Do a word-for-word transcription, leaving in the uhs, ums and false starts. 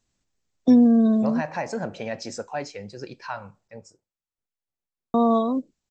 然后嗯，它它也是很便宜啊，几十块钱就是一趟这样子。哦，